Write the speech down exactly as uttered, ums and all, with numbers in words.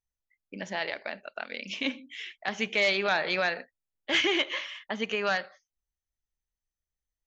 y no se daría cuenta también. Así que igual, igual. Así que igual.